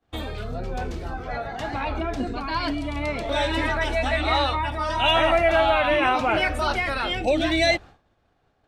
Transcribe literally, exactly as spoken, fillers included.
Photo नहीं आई।